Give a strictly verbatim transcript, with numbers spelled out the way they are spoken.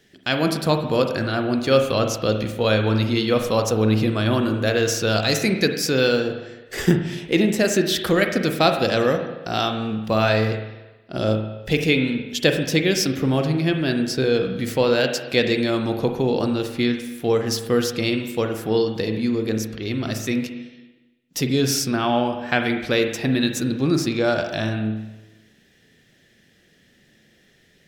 I want to talk about, and I want your thoughts, but before I want to hear your thoughts, I want to hear my own, and that is, uh, I think that uh, Edin Terzic corrected the Favre error um, by uh, picking Stefan Tigges and promoting him, and uh, before that, getting uh, Moukoko on the field for his first game, for the full debut against Bremen. I think Tigges now, having played ten minutes in the Bundesliga and